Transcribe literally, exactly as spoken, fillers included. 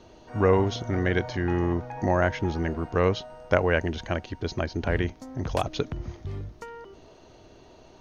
rows and made it to more actions and then group rows. That way I can just kind of keep this nice and tidy and collapse it.